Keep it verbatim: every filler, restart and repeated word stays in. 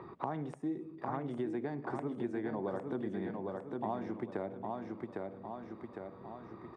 Hangisi hangi gezegen kızıl gezegen olarak da biliniyor? A Jüpiter, A Jüpiter, A Jüpiter, A Jüpiter.